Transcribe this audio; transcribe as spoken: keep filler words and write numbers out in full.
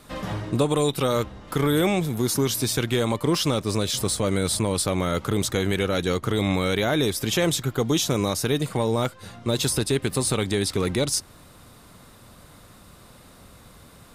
Доброе утро, Крым. Вы слышите Сергея Макрушина. Это значит, что с вами снова самое крымское в мире радио «Крым Реалии». Встречаемся, как обычно, на средних волнах на частоте пятьсот сорок девять килогерц.